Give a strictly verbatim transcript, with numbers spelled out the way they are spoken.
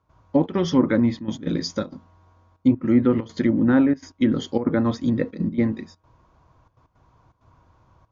Otros organismos del Estado, incluidos los tribunales y los órganos independientes.